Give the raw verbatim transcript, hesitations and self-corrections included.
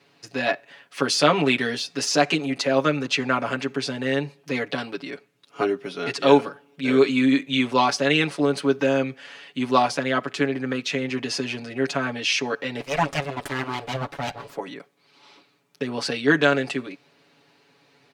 that for some leaders, the second you tell them that you're not one hundred percent in, they are done with you. one hundred percent. It's yeah. over. You, yeah. you, you've lost any influence with them. You've lost any opportunity to make change or decisions, and your time is short. And if you don't give them a timeline, they will create one for you. They will say, you're done in two weeks.